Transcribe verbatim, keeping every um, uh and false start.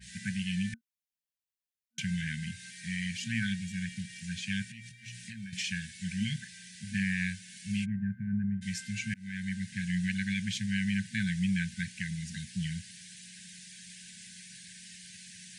pedig én ide sem Miami. És Lillardban az elég tízes játékos, ennek sem örülök, de még egyáltalán nem így biztos, hogy Miamiba kerül, vagy legalábbis a Miaminak tényleg mindent meg kell mozgatnia.